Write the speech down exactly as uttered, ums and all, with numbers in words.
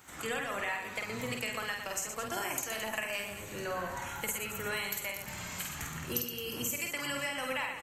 y lo logra, y también tiene que ver con la actuación, con todo esto de las redes, lo, de ser influencer, y, y sé que también lo voy a lograr.